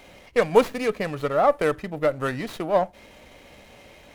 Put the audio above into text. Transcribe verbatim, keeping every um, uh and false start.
you know, most video cameras that are out there, people have gotten very used to, well,